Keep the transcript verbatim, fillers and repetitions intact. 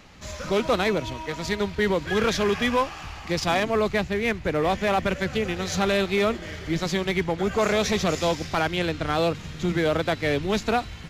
Colton Iverson, que está siendo un pívot muy resolutivo, que sabemos lo que hace bien, pero lo hace a la perfección y no se sale del guión, y está siendo un equipo muy correoso, y sobre todo para mí el entrenador Chus Vidorreta, que demuestra